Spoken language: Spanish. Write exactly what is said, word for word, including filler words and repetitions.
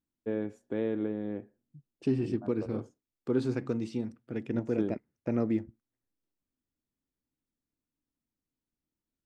es tele Sí, sí, y sí, más por eso, cosas. por eso esa condición, para que no fuera tan, Sí. tan obvio.